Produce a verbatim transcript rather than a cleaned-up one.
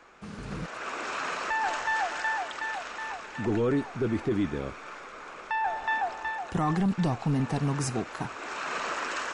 Govori da bih te video. Program dokumentarnog zvuka.